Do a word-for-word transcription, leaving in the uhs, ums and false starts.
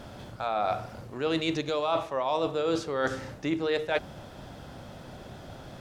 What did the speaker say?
uh, really need to go up for all of those who are deeply affected.